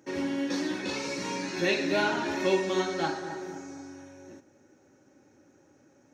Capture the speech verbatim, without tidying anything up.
Thank God for my life.